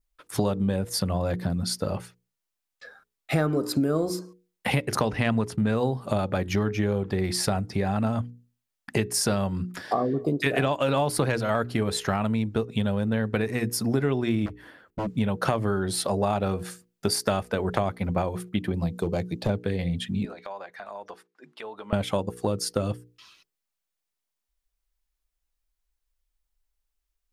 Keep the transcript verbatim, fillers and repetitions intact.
flood myths and all that kind of stuff. Hamlet's Mills? It's called Hamlet's Mill uh, by Giorgio de Santillana. It's um, I'll look into it, it, it also has archaeoastronomy built, you know, in there, but it, it's literally, you know, covers a lot of the stuff that we're talking about between like Göbekli Tepe and ancient Egypt, like all that kind of, all the, the Gilgamesh, all the flood stuff.